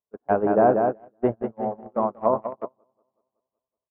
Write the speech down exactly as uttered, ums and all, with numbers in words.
و تغییر از ذهن عمومی آنها